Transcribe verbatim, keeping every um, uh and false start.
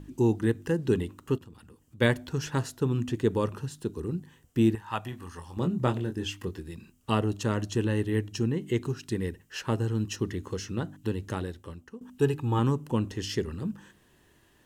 ও গ্রেপ্তার দৈনিক প্রথম আলো। ব্যর্থ স্বাস্থ্যমন্ত্রীকে বরখাস্ত করুন পীর হাবিবুর রহমান বাংলাদেশ প্রতিদিন। আরও চার জেলায় রেড জোনে একুশ দিনের সাধারণ ছুটি ঘোষণা দৈনিক কালের কণ্ঠ। দৈনিক মানব কণ্ঠের শিরোনাম